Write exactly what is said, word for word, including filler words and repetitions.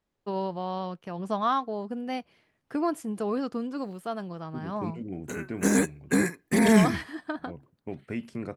또 뭐 이렇게 엉성하고 근데 그건 진짜 어디서 돈 주고 못 사는 그죠. 돈 거잖아요. 주고 절대 못 사는 거죠. 어. 뭐 뭐 베이킹 같